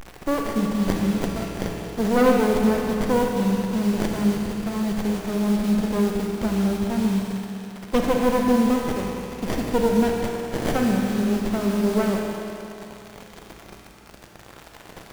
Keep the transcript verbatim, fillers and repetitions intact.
Fortunately, the global might support him to understand society for wanting to go to some location, but it would have been better if he could have met someone who would tell him the way.